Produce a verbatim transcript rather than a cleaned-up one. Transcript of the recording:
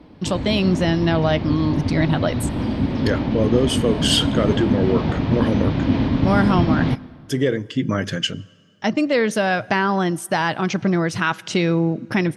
things, and they're like, mm, deer in headlights. Yeah, well, those folks got to do more work, more homework. More homework. To get and keep my attention. I think there's a balance that entrepreneurs have to kind of